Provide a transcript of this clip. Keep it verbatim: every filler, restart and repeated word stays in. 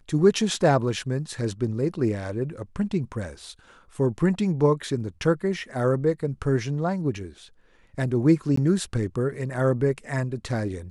to which establishments has been lately added a printing press for printing books in the Turkish, Arabic, and Persian languages, and a weekly newspaper in Arabic and Italian.